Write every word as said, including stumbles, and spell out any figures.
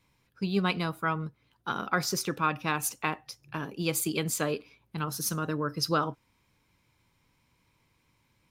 who you might know from uh, our sister podcast at uh, E S C Insight, and also some other work as well.